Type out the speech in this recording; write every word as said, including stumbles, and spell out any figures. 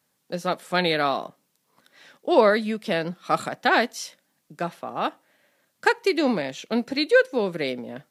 It's not funny at all. Or you can хохотать, гафа, как ты думаешь, он придет вовремя?